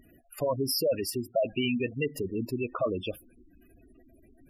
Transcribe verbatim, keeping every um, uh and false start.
for his services by being admitted into the College of